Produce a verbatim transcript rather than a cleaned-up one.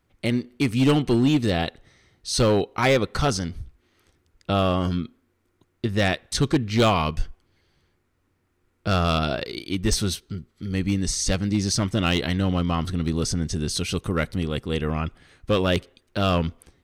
And if you don't believe that, so I have a cousin um, that took a job. Uh, it, this was maybe in the seventies or something. I, I know my mom's going to be listening to this, so she'll correct me like later on. But like, um,